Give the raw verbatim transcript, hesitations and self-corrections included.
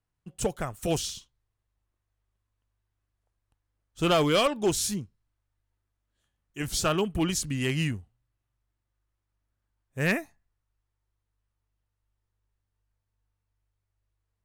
talk and force. So that we all go see if Salon Police be you. Eh?